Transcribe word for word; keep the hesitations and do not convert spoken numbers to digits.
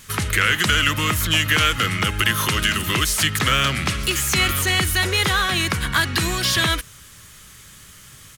Когда любовь негаданно приходит в гости к нам, и сердце замирает, а душа